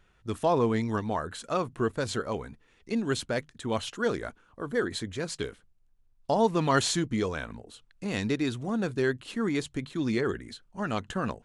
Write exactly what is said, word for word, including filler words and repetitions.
The following remarks of Professor Owen in respect to Australia are very suggestive. All the marsupial animals, and it is one of their curious peculiarities, are nocturnal.